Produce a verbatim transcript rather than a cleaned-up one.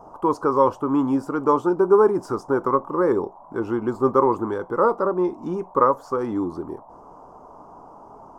Кто сказал, что министры должны договориться с Network Rail, железнодорожными операторами и профсоюзами?